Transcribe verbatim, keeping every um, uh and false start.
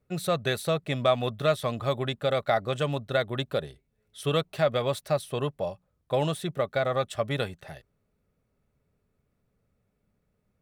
ଅଧିକାଂଶ ଦେଶ କିମ୍ବା ମୁଦ୍ରା ସଂଘଗୁଡ଼ିକର କାଗଜ ମୁଦ୍ରା ଗୁଡ଼ିକରେ ସୁରକ୍ଷା ବ୍ୟବସ୍ଥା ସ୍ୱରୂପ କୌଣସି ପ୍ରକାରର ଛବି ରହିଥାଏ ।